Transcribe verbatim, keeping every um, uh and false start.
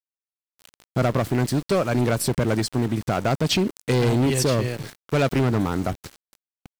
Allora prof, innanzitutto la ringrazio per la disponibilità dataci e inizio con la prima domanda.